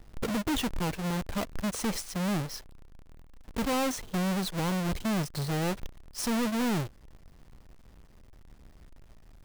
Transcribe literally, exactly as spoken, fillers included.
but the better part of my cup consists in this. But as he has won what he has deserved, so have we.